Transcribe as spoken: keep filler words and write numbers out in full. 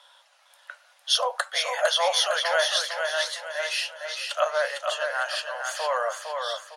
Sockby has also addressed the United Nations and other international fora.